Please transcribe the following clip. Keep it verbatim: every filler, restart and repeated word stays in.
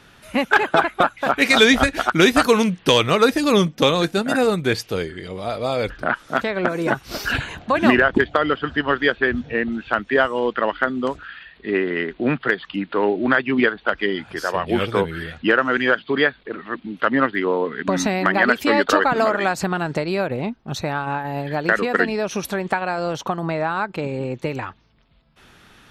Es que lo dice, lo dice con un tono, lo dice con un tono. Dice, mira dónde estoy. Digo, va, va a ver tú. Qué gloria. Bueno. Mira, que he estado en los últimos días en, en Santiago trabajando. Eh, un fresquito, una lluvia de esta que, que daba Señor gusto, y ahora me he venido a Asturias. También os digo, pues en mañana Galicia ha hecho calor la semana anterior, ¿eh? O sea, Galicia claro, pero... ha tenido sus treinta grados con humedad que tela.